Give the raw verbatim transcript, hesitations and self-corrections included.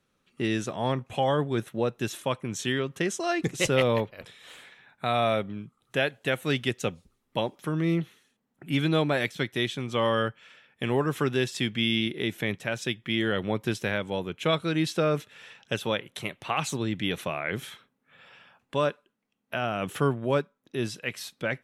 is on par with what this fucking cereal tastes like. So um, that definitely gets a bump for me, even though my expectations are, in order for this to be a fantastic beer, I want this to have all the chocolatey stuff. That's why it can't possibly be a five. But uh, for what is expect